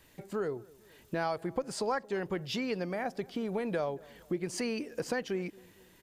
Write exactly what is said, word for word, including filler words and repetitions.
through. Now, if we put the selector and put G in the master key window, we can see essentially